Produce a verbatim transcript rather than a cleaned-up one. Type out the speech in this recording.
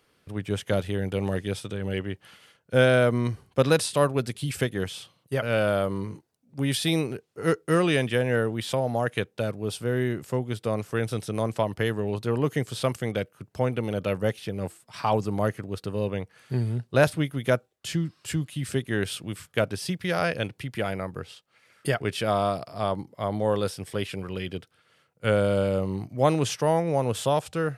we just got here in Denmark yesterday, maybe. Um, but let's start with the key figures. Yeah. Um, we've seen er- early in January, we saw a market that was very focused on, for instance, the non-farm payrolls. They were looking for something that could point them in a direction of how the market was developing. Mm-hmm. Last week, we got two two key figures. We've got the C P I and the P P I numbers, yeah, which are, um, are more or less inflation related. Um, one was strong, one was softer.